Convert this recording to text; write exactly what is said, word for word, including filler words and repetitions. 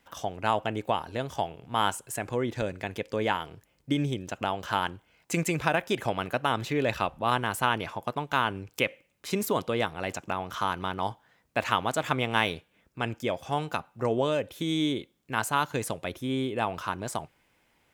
ของเรากันดีกว่าเรื่องของ Mars Sample Return การเก็บตัวอย่างดินหินจากดาวอังคารจริงๆภารกิจของมันก็ตามชื่อเลยครับว่า NASA เนี่ยเขาก็ต้องการเก็บชิ้นส่วนตัวอย่างอะไรจากดาวอังคารมาเนาะแต่ถามว่าจะทำยังไงมันเกี่ยวข้องกับโรเวอร์ที่ NASA เคยส่งไปที่ดาวอังคารเมื่อสอง